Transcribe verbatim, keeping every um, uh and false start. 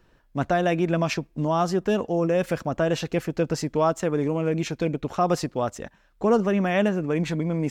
מתי להגיד למשהו נועז יותר, או להפך, מתי לשקף יותר את הסיטואציה ולגרום לה להרגיש יותר בטוחה בסיטואציה. כל הדברים האלה זה דברים שבאים